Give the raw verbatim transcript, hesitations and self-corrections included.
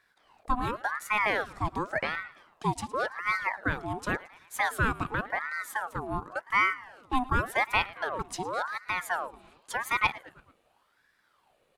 Công an bến Xe Lì khởi tố vụ án thì trách nhiệm gây hậu quả nghiêm trọng xảy ra tại bến bến sầu dầu nước ta liên quan dự án mở một chín nước hectare dầu trong giai đoạn